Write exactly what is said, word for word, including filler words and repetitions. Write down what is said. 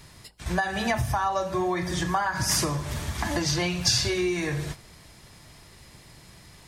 Na minha fala do oito de março, a gente